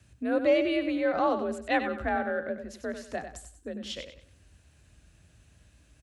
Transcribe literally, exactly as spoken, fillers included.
No baby of a year old was ever prouder of his first steps than Shane.